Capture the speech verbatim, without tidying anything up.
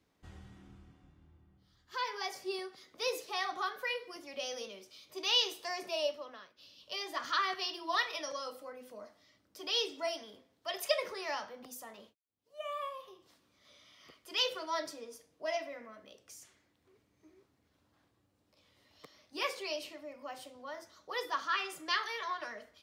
Hi Westview, this is Caleb Humphrey with your daily news. Today is Thursday, April ninth. It is a high of eighty-one and a low of forty-four. Today is rainy, but it's going to clear up and be sunny. Yay! Today for lunch is whatever your mom makes. Yesterday's trivia question was, what is the highest mountain on Earth?